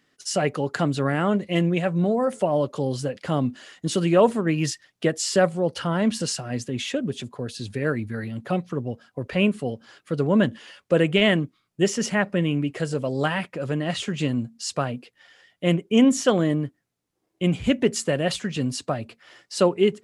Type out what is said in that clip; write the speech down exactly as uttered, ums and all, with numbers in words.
cycle comes around and we have more follicles that come. And so the ovaries get several times the size they should, which of course is very, very uncomfortable or painful for the woman. But again, this is happening because of a lack of an estrogen spike, and insulin inhibits that estrogen spike. So it